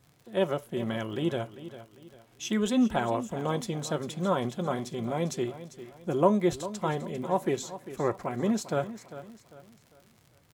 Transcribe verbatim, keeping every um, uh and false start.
ever female leader. She was in power from nineteen seventy-nine to nineteen ninety, the longest time in office for a Prime Minister,